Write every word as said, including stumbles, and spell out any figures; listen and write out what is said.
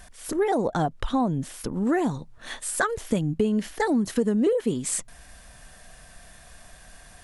Thrill upon thrill. Something being filmed for the movies.